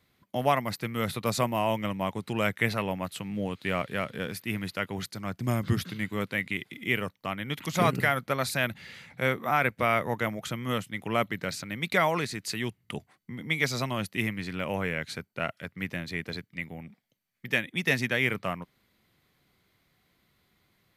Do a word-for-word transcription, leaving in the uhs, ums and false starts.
on varmasti myös tota samaa ongelmaa, kun tulee kesälomat sun muut ja, ja, ja sit ihmiset aika usein sanoo, että mä en pysty niin kuin jotenkin irrottaa. Niin nyt kun sä oot käynyt tällaiseen ääripääkokemuksen myös niin kuin läpi tässä, niin mikä oli sit se juttu? Minkä sä sanoisit ihmisille ohjeeksi, että, että miten siitä sit niin kuin, miten, miten siitä irtaannut?